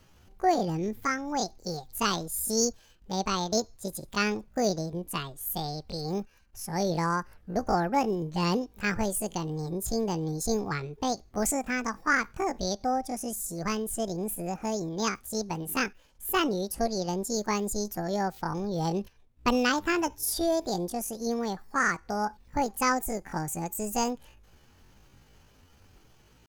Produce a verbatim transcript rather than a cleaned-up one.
贵人方位也在西，礼拜日这一天贵人在西边，所以咯，如果论人，她会是个年轻的女性晚辈，不是她的话特别多，就是喜欢吃零食、喝饮料，基本上善于处理人际关系，左右逢源。本来她的缺点就是因为话多，会招致口舌之争。